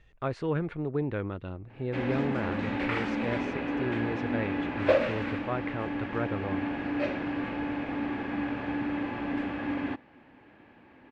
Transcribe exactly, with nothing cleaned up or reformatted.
I saw him from the window, madame. He is a young man, he is scarce sixteen years of age, and is called the Viscount de Bragelonne.